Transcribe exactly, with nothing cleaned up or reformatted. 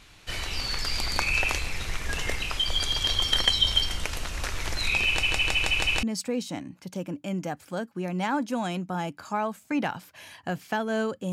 Administration. To take an in-depth look, we are now joined by Carl Friedoff, a fellow in